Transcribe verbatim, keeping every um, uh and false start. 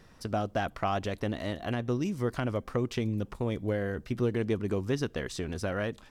It's about that project. And, and, and I believe we're kind of approaching the point where people are going to be able to go visit there soon. Is that right?